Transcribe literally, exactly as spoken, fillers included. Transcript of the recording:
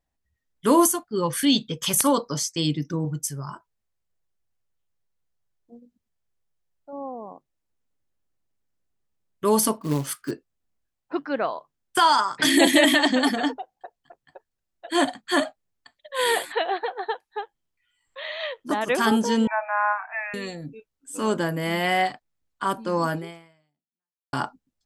ろうそくを吹いて消そうとしている動物は？うんと、ろうそくを吹く。フクロそう。ちょっと単純だな。うん。そうだね。あとはね、